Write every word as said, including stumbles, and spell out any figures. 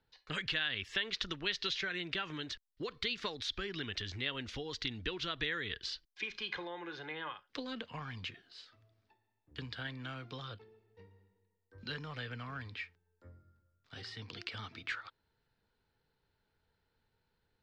Okay, thanks to the West Australian Government, what default speed limit is now enforced in built-up areas? fifty kilometres an hour. Blood oranges contain no blood. They're not even orange. They simply can't be trusted.